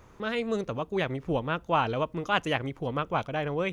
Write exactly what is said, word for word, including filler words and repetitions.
ไม่มึงแต่ว่ากูอยากมีผัวมากกว่าแล้วว่ามึงก็อาจจะอยากมีผัวมากกว่าก็ได้นะเว้ย